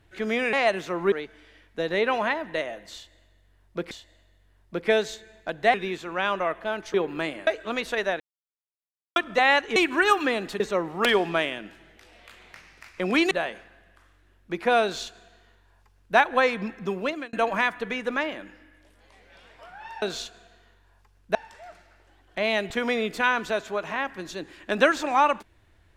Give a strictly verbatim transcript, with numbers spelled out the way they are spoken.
community dad is a reason that they don't have dads. Because, because a dad is around our country, real man. Hey, let me say that. A good dad, we need real men to is a real man. And we need today. Because that way the women don't have to be the man. Because that, and too many times that's what happens. And, and there's a lot of